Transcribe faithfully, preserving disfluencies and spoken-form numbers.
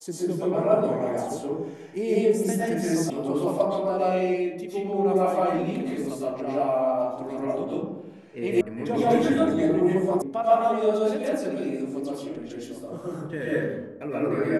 sentito parlare da un ragazzo e mi sta interessando, sto fatto parlare tipo un Rafael Link che sto già trovato e già parlando della tua esperienza e vedi che informazioni ci sono. Allora,